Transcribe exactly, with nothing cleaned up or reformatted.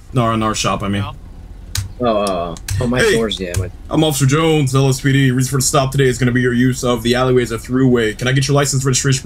No, on our shop, I mean. Oh, uh, oh, my hey, doors, yeah. My... I'm Officer Jones, L S P D. Reason for the stop today is going to be your use of the alleyways of Thruway. Can I get your license registration?